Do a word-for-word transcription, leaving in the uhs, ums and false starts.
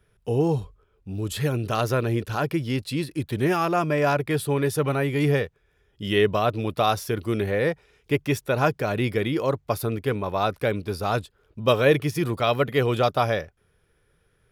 اوہ! مجھے اندازہ نہیں تھا کہ یہ چیز اتنے اعلی معیار کے سونے سے بنائی گئی ہے۔ یہ بات متاثر کن ہے کہ کس طرح کاریگری اور پسند کے مواد کا امتزاج بغیر کسی رکاوٹ کے ہو جاتا ہے۔